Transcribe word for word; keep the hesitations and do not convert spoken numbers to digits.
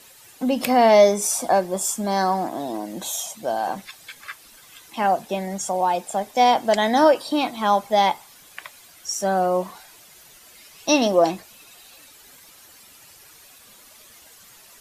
because of the smell and the how it dims the lights like that. But I know it can't help that. So, anyway.